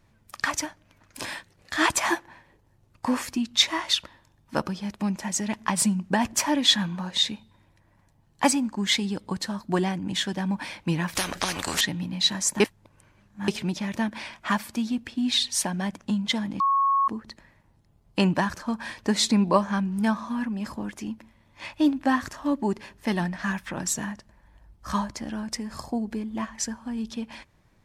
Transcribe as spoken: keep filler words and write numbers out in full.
قدم قدم گفتی چشم و باید منتظر از این بدترشم باشی. از این گوشه ی اتاق بلند می شدم و می رفتم آن گوشه می نشستم. فکر می کردم هفته پیش صمد اینجا نشسته بود. این وقتها داشتیم با هم نهار می خوردیم. این وقتها بود فلان حرف را زد. خاطرات خوب لحظه هایی که